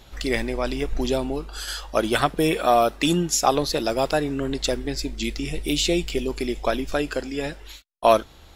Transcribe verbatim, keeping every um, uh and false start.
की रहने वाली है पूजा मोर, और यहाँ पे तीन सालों से लगातार इन्होंने चैंपियनशिप जीती है, एशियाई खेलों के लिए क्वालिफाई कर लिया है और